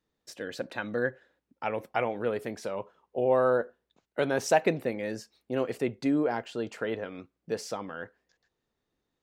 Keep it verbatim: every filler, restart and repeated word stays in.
or September? I don't I don't really think so. Or and the second thing is, you know, if they do actually trade him this summer,